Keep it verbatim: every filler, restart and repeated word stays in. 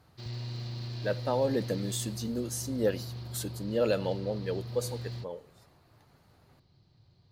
La parole est à Monsieur Dino Cinieri, pour soutenir l'amendement numéro trois cent quatre-vingt-onze.